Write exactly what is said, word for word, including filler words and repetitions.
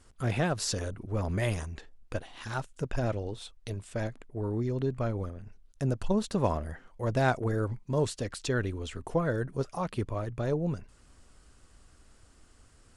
I have said well-manned, but half the paddles, in fact, were wielded by women. And the post of honor, or that where most dexterity was required, was occupied by a woman.